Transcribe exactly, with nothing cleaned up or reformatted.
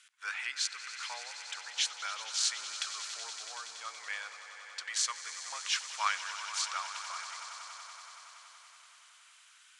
The haste of the column to reach the battle seemed to the forlorn young man to be something much finer than stout fighting.